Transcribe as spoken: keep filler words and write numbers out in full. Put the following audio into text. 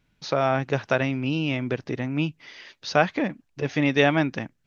o sea, gastar en mí, e invertir en mí. ¿Sabes qué? Definitivamente.